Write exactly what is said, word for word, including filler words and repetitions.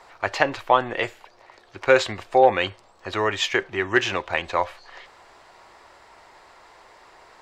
I tend to find that if the person before me has already stripped the original paint off,